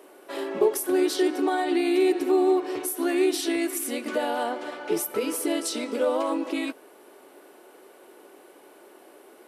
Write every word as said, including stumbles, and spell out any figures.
Бог слышит молитву, слышит всегда из тысячи громких